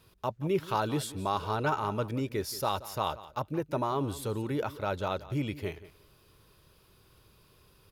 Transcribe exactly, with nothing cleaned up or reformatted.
اپنی خالص ماہانہ آمدنی کے ساتھ ساتھ اپنے تمام ضروری اخراجات بھی لکھیں۔